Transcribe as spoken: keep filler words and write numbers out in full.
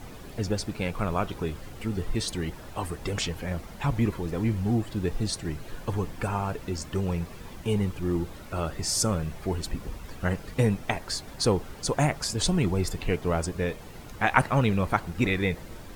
as best we can chronologically through the history of redemption, fam. How beautiful is that? We move through the history of what God is doing in and through uh, his son for his people, right? And Acts. So, so Acts, there's so many ways to characterize it that I, I don't even know if I can get it in